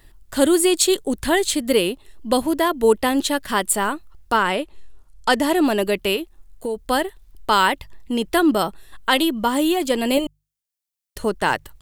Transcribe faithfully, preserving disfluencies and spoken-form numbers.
खरुजेची उथळ छिद्रे बहुधा बोटांच्या खाचा, पाय, अधर मनगटे, कोपर, पाठ, नितंब आणि बाह्य जननेंद्रियांमध्ये होतात.